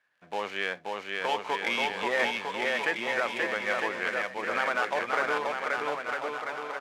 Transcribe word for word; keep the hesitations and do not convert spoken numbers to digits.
Božie, Božie, koľko ich je, je, všetci zaslúbenia Božie. To znamená odpredu, odpredu, odpredu, odpredu.